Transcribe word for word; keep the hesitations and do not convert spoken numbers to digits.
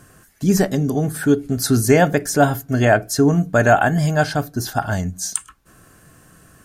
Diese Änderungen führten zu sehr wechselhaften Reaktionen bei der Anhängerschaft des Vereins.